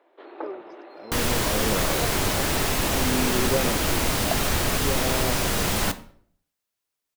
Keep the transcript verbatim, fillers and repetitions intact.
Y bueno, ya